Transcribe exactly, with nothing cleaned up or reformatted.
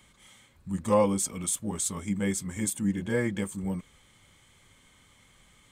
regardless of the sport. So he made some history today. Definitely one